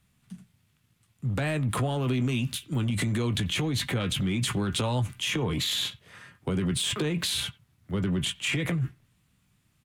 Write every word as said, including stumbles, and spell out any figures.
bad quality meat when you can go to Choice Cuts Meats where it's all choice. Whether it's steaks, whether it's chicken,